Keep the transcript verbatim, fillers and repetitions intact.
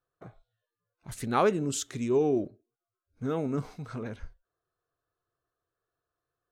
Afinal, ele nos criou. Não, não, galera.